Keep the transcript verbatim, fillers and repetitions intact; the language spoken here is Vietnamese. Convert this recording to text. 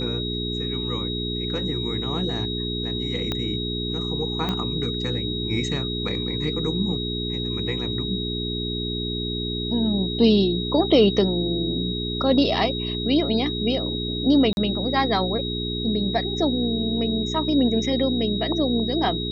uh, serum rồi. Thì có nhiều người nói là làm như vậy thì nó không có khóa ẩm được cho làn. Nghĩ sao? Bạn bạn thấy có đúng không? Hay là mình đang làm đúng? Ừ, tùy cũng tùy từng cơ địa ấy. Ví dụ nhá, ví dụ như mình mình cũng da dầu ấy thì mình vẫn dùng mình sau khi mình dùng serum mình vẫn dùng dưỡng ẩm